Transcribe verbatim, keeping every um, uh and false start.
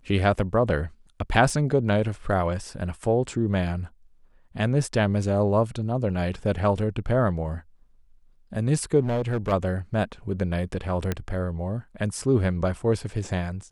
She hath a brother, a passing good knight of prowess, and a full true man. And this damosel loved another knight that held her to paramour. And this good knight her brother met with the knight that held her to paramour, and slew him by force of his hands.